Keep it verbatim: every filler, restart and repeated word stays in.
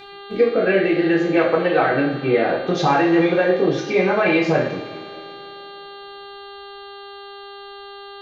क्यों कर रहे हैं टीचर? जैसे कि अपन ने गार्डन किया तो सारी जिम्मेदारी तो उसकी है ना भाई, ये सारी तो